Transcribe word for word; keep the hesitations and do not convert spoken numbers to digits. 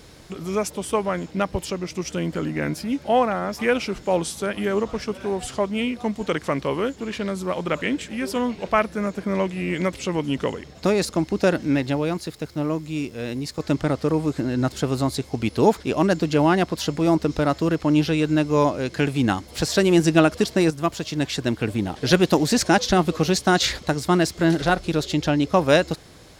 zastosowań na potrzeby sztucznej inteligencji oraz pierwszy w Polsce i Europie Środkowo-Wschodniej komputer kwantowy, który się nazywa Odra pięć i jest on oparty na technologii nadprzewodnikowej. To jest komputer działający w technologii niskotemperaturowych nadprzewodzących qubitów i one do działania potrzebują temperatury poniżej jednego Kelwina. W przestrzeni międzygalaktycznej jest dwa przecinek siedem Kelwina. Żeby to uzyskać, trzeba wykorzystać tak zwane sprężarki rozcieńczalnikowe. To